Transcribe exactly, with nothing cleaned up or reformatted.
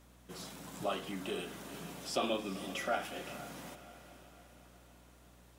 like you did, some of them in traffic.